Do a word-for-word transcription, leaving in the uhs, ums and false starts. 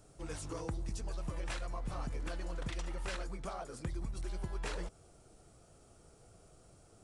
Let's roll, get your motherfucking head out my pocket. Now they wanna make a nigga feel like we potters. Nigga, we was looking for a day.